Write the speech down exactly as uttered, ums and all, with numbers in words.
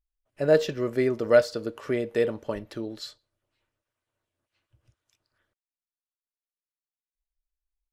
And that should reveal the rest of the Create Datum Point tools.